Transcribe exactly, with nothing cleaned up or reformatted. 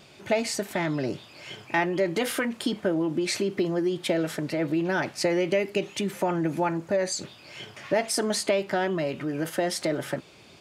Place the family, and a different keeper will be sleeping with each elephant every night, so they don't get too fond of one person. That's a mistake I made with the first elephant.